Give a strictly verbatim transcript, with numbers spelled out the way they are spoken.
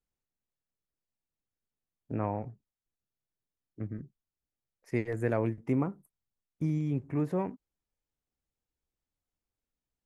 No. Ujú. Sí, es de la última. Y incluso,